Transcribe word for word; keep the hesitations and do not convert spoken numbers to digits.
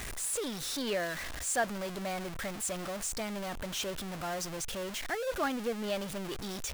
"See here," suddenly demanded Prince Zingle, standing up and shaking the bars of his cage. "Are you going to give me anything to eat?"